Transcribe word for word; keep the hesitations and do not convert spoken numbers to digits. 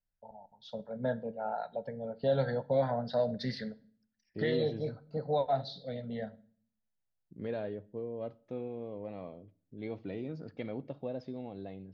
Oh, sorprendente, la, la tecnología de los videojuegos ha avanzado muchísimo. Sí, ¿Qué, sí, qué, sí. qué jugás hoy en día? Mira, yo juego harto, bueno, League of Legends. Es que me gusta jugar así como online.